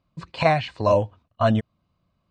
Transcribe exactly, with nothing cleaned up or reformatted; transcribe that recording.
cash flow on your